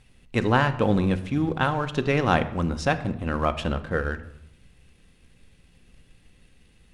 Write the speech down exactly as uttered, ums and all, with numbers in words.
It lacked only a few hours to daylight when the second interruption occurred.